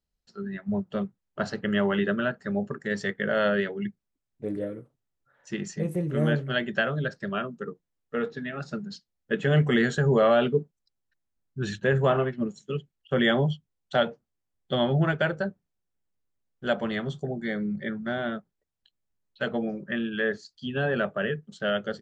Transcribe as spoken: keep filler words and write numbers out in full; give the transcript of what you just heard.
Eso tenía un montón. Pasa que mi abuelita me las quemó porque decía que era diabólico. del diablo. Sí, Es sí. del Me, me- me diablo. la quitaron y las quemaron, pero, pero tenía bastantes. De hecho, en el colegio se jugaba algo. No sé si ustedes jugaban lo mismo. Nosotros solíamos, o sea, tomamos una carta, la poníamos como que en, en una, o sea, como en la esquina de la pared, o sea, casi